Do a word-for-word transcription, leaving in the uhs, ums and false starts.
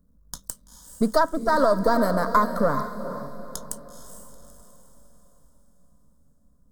The capital of Ghana na Accra.